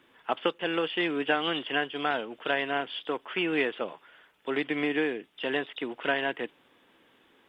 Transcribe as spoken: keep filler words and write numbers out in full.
앞서 펠로시 의장은 지난 주말 우크라이나 수도 키이우에서 볼로디미르 젤렌스키 우크라이나 대